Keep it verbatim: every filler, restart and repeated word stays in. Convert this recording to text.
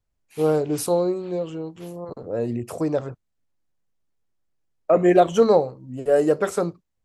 Ouais, le sang énergie. Ouais, il est trop énervé. Ah, mais largement, il y a, il y a personne.